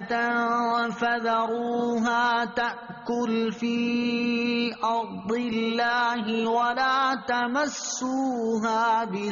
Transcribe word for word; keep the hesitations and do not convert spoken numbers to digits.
فذروها تأكل في أرض الله ولا تمسوها